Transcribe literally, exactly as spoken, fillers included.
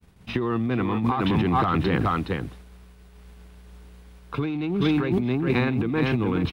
Sure minimum, minimum oxygen, oxygen content. content. Cleaning, Cleaning, straightening, and dimensional